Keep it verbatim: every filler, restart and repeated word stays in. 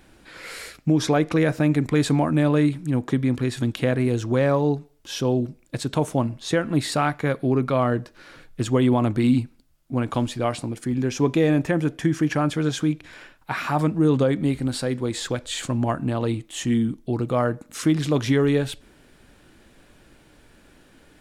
Most likely, I think, in place of Martinelli. You know, could be in place of Nketiah as well. So it's a tough one. Certainly Saka, Odegaard is where you want to be when it comes to the Arsenal midfielder. So again, in terms of two free transfers this week, I haven't ruled out making a sideways switch from Martinelli to Odegaard. Feels luxurious.